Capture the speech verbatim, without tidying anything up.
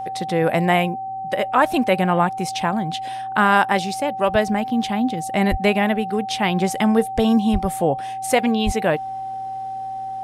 to do, and they, I think they're going to like this challenge. Uh, as you said, Robbo's making changes, and they're going to be good changes, and we've been here before, seven years ago.